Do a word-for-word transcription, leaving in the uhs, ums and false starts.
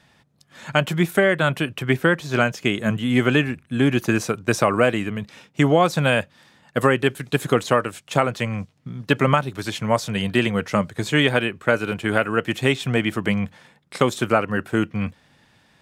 And to be fair, Dan, to, to be fair to Zelensky, and you've alluded, alluded to this this already. I mean, he was in a a very diff- difficult sort of challenging diplomatic position, wasn't he, in dealing with Trump? Because here you had a president who had a reputation maybe for being close to Vladimir Putin,